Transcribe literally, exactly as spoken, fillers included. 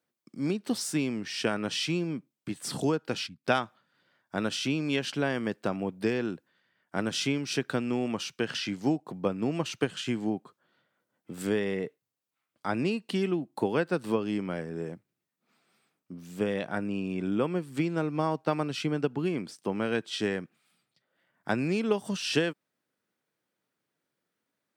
מיתוסים שאנשים פיצחו את השיטה, אנשים יש להם את המודל, אנשים שקנו משפך שיווק, בנו משפך שיווק, ואני כאילו קורא את הדברים האלה, ואני לא מבין על מה אותם אנשים מדברים. זאת אומרת שאני לא חושב